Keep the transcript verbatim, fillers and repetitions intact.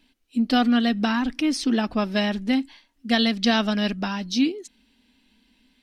Intorno alle barche, sull'acqua verde, galleggiavano erbaggi,